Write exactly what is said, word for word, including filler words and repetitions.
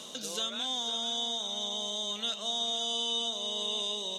زمان